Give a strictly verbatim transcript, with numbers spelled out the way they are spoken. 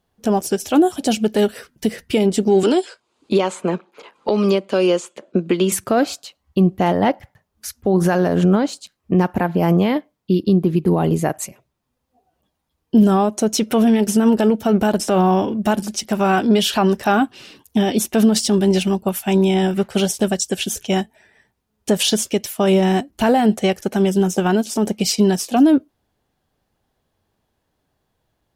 te mocne strony, chociażby tych, tych pięć głównych? Jasne. U mnie to jest bliskość, intelekt, współzależność, naprawianie i indywidualizacja. No, to ci powiem, jak znam Galupa, bardzo, bardzo ciekawa mieszanka i z pewnością będziesz mogła fajnie wykorzystywać te wszystkie, te wszystkie twoje talenty, jak to tam jest nazywane. To są takie silne strony.